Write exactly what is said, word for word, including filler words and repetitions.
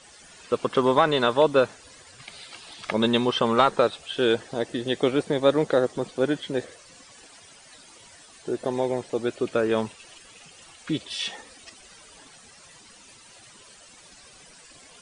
Zapotrzebowanie na wodę, one nie muszą latać przy jakichś niekorzystnych warunkach atmosferycznych, tylko mogą sobie tutaj ją pić.